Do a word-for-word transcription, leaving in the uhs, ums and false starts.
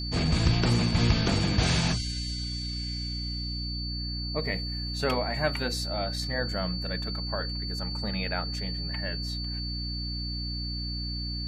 Okay, so I have this uh, snare drum that I took apart because I'm cleaning it out and changing the heads.